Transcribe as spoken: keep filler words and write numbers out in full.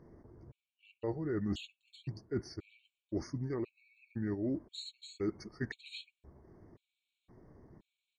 La parole est à Monsieur Hetzel, pour soutenir l'amendement numéro sept rectifié.